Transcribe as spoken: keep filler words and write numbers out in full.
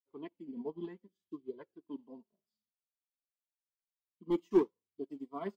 connecting the modulators to the electrical bond pads. To make sure that the device